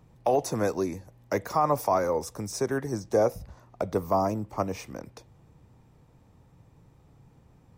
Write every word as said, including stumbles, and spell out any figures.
Ultimately, iconophiles considered his death a divine punishment.